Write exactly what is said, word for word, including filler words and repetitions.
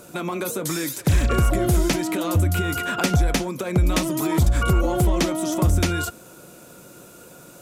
der Mangas erblickt. Es gibt für dich Karate-Kick, ein Jab und deine Nase bricht. Du Opfer, rappst so schwachsinnig.